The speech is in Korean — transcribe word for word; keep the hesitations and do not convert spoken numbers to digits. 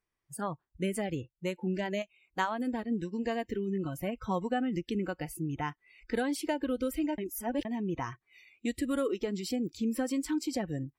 그래서 내 자리, 내 공간에 나와는 다른 누군가가 들어오는 것에 거부감을 느끼는 것 같습니다. 그런 시각으로도 생각을 합니다. 유튜브로 의견 주신 김서진 청취자분,